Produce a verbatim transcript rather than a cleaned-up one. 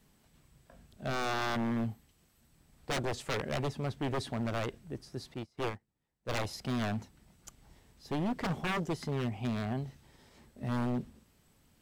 um, Douglas fir. Uh, this must be this one that I, it's this piece here that I scanned. So you can hold this in your hand, and